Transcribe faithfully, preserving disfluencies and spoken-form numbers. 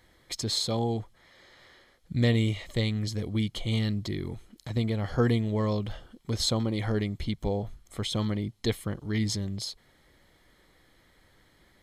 to so many things that we can do. I think in a hurting world with so many hurting people for so many different reasons,